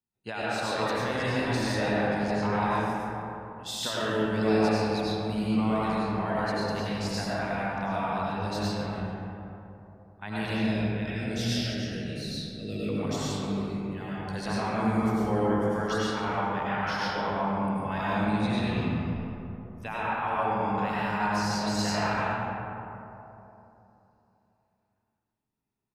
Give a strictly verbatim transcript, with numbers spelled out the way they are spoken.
Yeah, so it's crazy to say that because I've started to realize me growing as an artist, taking a step back, I thought, like, listen, I need to maybe structure this a little bit more smoothly, you know, because as I'm moving forward, first out my actual album, my own music, that album I had some sad